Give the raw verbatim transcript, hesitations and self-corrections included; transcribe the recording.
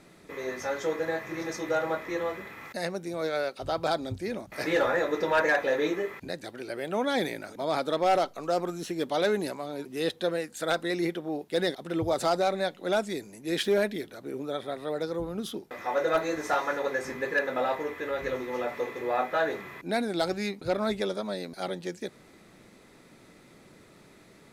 මේ සංශෝධනයක් කිරීමේ සූදානමක් තියෙනවද? එහෙම තියෙන ඔය කතා බහක් නම් තියෙනවා. තියෙනවා නේ. ඔබතුමාට එකක් ලැබෙයිද? නෑ අපිට ලැබෙන්න ඕනයි නේ නේද? මම හතර පාරක් අනුරාධපුර දිස්ත්‍රික්කේ පළවෙනියා. මම ජ්‍යෙෂ්ඨ මේ ඉස්සරහ පෙළි හිටපු කෙනෙක්. අපිට ලොකු අසාධාරණයක් වෙලා තියෙන්නේ. ජ්‍යෙෂ්ඨයෝ හැටියට. අපි හොඳ රට වැඩ කරපු මිනිස්සු. කවද වගේද සාමාන්‍ය මොකද සිද්ධ කරන්න බලාපොරොත්තු වෙනවා කියලා ඔබතුමාලාට තොරතුරු වාර්තා වෙන්නේ? නෑ නේද ළඟදී කරනවා කියලා තමයි ආරංචිය තියෙන්නේ.